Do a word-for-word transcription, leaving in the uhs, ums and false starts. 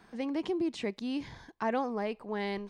I think they can be tricky. I don't like when